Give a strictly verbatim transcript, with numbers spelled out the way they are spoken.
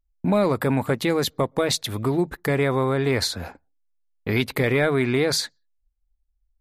Мало кому хотелось попасть вглубь корявого леса. Ведь корявый лес